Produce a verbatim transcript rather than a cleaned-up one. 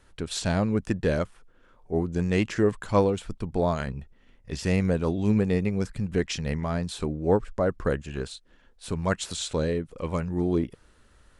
of sound with the deaf, or the nature of colors with the blind, is aimed at illuminating with conviction a mind so warped by prejudice, so much the slave of unruly